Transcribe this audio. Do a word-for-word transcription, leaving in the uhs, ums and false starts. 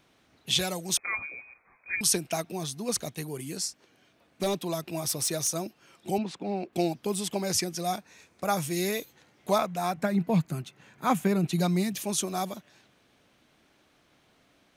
gera alguns... sentar com as duas categorias, tanto lá com a associação, como com, com todos os comerciantes lá, para ver qual a data importante. A feira antigamente funcionava